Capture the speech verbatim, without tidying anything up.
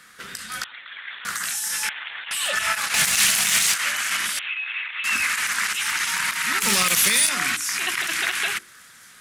You have a lot of fans.